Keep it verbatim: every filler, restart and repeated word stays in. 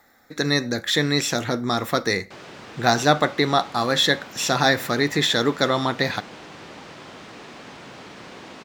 અને દક્ષિણની સરહદ મારફતે ગાઝા પટ્ટીમાં આવશ્યક સહાય ફરીથી શરૂ કરવા માટે